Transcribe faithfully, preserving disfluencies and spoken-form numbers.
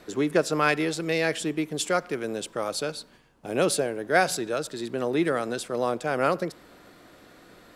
Because we've got some ideas that may actually be constructive in this process. I know Senator Grassley does, because he's been a leader on this for a long time. And I don't think